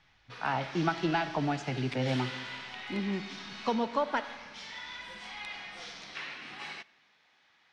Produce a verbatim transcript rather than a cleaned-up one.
a imaginar cómo es el lipedema. Uh-huh. Como copa